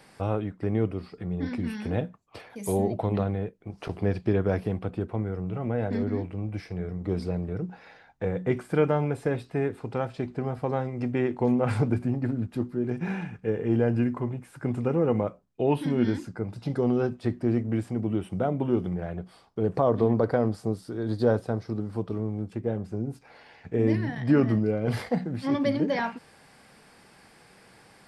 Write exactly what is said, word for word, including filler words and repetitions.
daha yükleniyordur Hı eminim ki hı. üstüne. O, o konuda Kesinlikle. hani çok net bire belki empati yapamıyorumdur ama Hı yani öyle hı. olduğunu düşünüyorum, gözlemliyorum. Ee, ekstradan mesela işte fotoğraf çektirme falan gibi konularda dediğin gibi çok böyle e, eğlenceli komik sıkıntıları var ama Hı olsun öyle hı. sıkıntı. Çünkü onu da çektirecek birisini buluyorsun. Ben buluyordum yani. Böyle Hı pardon hı. bakar mısınız rica etsem şurada bir fotoğrafımı çeker misiniz? Ee, Değil mi? diyordum Evet. yani bir Onu benim şekilde. de